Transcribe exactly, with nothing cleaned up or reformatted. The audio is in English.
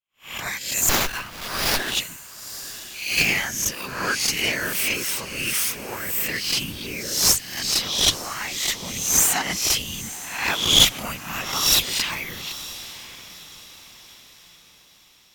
and worked there faithfully for thirteen years until July twenty seventeen, at which point my boss retired.